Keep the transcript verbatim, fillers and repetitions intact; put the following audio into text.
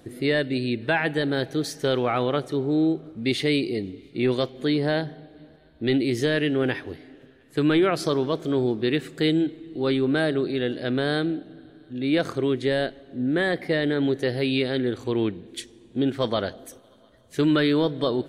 ثيابه بعدما تستر عورته بشيء يغطيها من إزار ونحوه، ثم يعصر بطنه برفق ويمال إلى الأمام ليخرج ما كان متهيئا للخروج من فضلات، ثم يوضأ